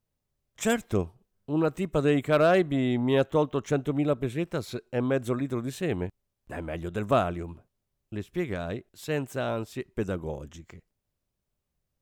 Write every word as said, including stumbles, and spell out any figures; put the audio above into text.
Certo, una tipa dei Caraibi mi ha tolto centomila pesetas e mezzo litro di seme. È meglio del Valium, le spiegai senza ansie pedagogiche.